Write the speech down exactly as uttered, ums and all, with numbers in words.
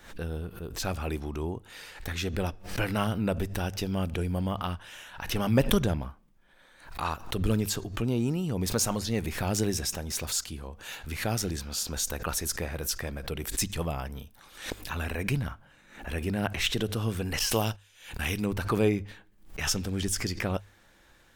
třeba v Hollywoodu, takže byla plná nabitá těma dojmama a, a těma metodama. A to bylo něco úplně jiného. My jsme samozřejmě vycházeli ze Stanislavského, vycházeli jsme, jsme z té klasické herecké metody vciťování. Ale Regina, Regina ještě do toho vnesla najednou takovej, já jsem tomu vždycky říkal,